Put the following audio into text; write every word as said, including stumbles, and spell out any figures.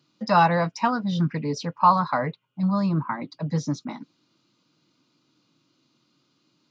the daughter of television producer Paula Hart and William Hart, a businessman.